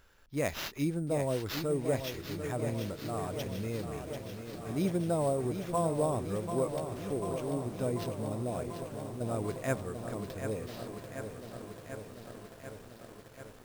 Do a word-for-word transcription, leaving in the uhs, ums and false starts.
Yes, even though I was so wretched in having him at large and near me, and even though I would far rather have worked at the forge all the days of my life than I would ever have come to this,